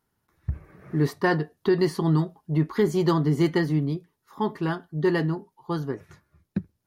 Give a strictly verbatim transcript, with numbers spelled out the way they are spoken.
Le stade tenait son nom du président des États-Unis Franklin Delano Roosevelt.